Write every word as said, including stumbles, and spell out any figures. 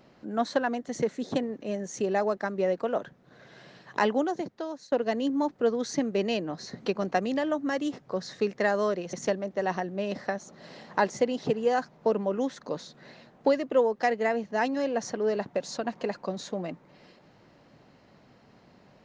no solamente se fijen en si el agua cambia de color. Algunos de estos organismos producen venenos que contaminan los mariscos filtradores, especialmente las almejas. Al ser ingeridas por moluscos, puede provocar graves daños en la salud de las personas que las consumen.